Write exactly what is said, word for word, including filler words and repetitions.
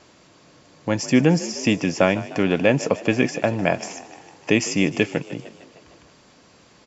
When students see design through the lens of physics and maths, they see it differently.